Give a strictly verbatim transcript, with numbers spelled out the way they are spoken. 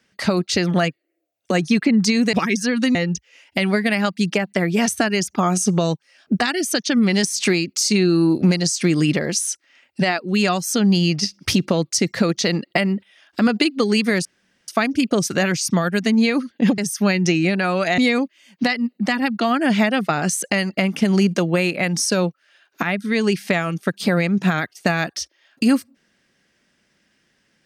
coach and like, like you can do the wiser than and, and we're going to help you get there. Yes, that is possible. That is such a ministry to ministry leaders that we also need people to coach. And, and I'm a big believer is find people that are smarter than you, Miss Wendy, you know, and you that, that have gone ahead of us and, and can lead the way. And so I've really found for Care Impact that you've